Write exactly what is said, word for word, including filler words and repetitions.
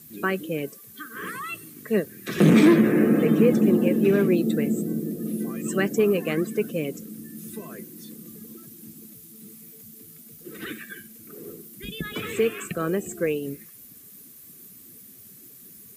Bye, kid. K. The kid can give you a retwist. Sweating against a kid. Six gonna scream.